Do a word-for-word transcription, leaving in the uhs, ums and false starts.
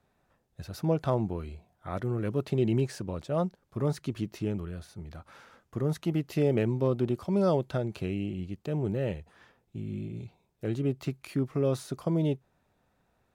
그래서 스몰타운 보이, 아르노 레버티니 리믹스 버전, 브론스키 비트의 노래였습니다. 브론스키 비트의 멤버들이 커밍아웃한 게이이기 때문에 이 엘지비티큐 플러스 커뮤니티